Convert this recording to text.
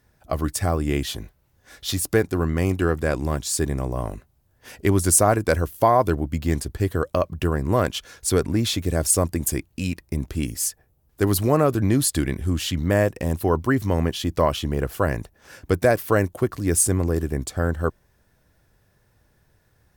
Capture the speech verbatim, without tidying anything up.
of retaliation. She spent the remainder of that lunch sitting alone. It was decided that her father would begin to pick her up during lunch, so at least she could have something to eat in peace. There was one other new student who she met, and for a brief moment she thought she made a friend, but that friend quickly assimilated and turned her